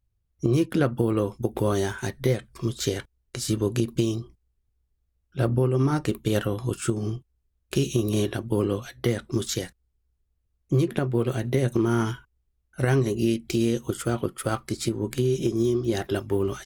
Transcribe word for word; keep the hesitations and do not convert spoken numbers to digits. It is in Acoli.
Nyig labolo bogoya adek mucek kicibogi piny. Labolo ma kipito ocung ki inge labolo adek mucek. Nyig labolo adek ma rangigi tye ocwak ocwak kicibogi inyim yat labolo